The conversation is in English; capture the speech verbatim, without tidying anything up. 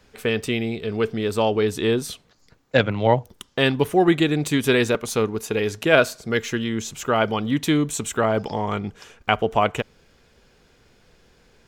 Fantini, and with me as always is Evan Morrill. And before we get into today's episode with today's guest, make sure you subscribe on YouTube, subscribe on Apple Podcasts.